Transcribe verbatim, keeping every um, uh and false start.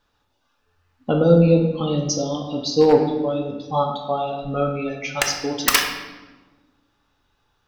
Ammonium ions are absorbed by the plant via ammonia transporters.